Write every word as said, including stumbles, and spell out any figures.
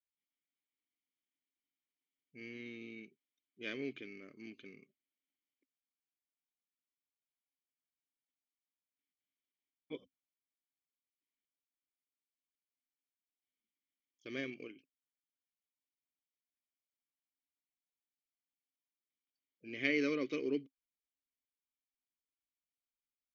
إمم، يعني ممكن ممكن هو تمام قُل لي. نهائي دوري أبطال أوروبا؟